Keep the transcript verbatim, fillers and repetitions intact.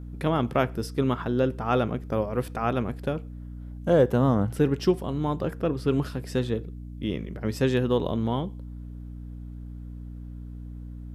كمان براكتس، كل ما حللت عالم اكتر وعرفت عالم اكتر ايه تماما تصير بتشوف انماط اكتر، بصير مخك يسجل، يعني عم يسجل هدول الانماط